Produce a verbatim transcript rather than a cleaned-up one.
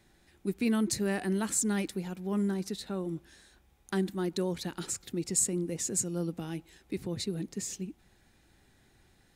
We've been on tour, and last night we had one night at home, and my daughter asked me to sing this as a lullaby before she went to sleep.